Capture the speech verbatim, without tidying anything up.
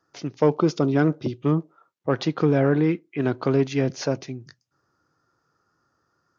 focused on young people, particularly in a collegiate setting.